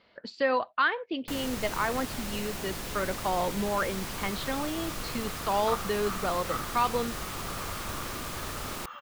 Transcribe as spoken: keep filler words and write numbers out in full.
So I'm thinking that I want to use this protocol more intentionally to solve those relevant problems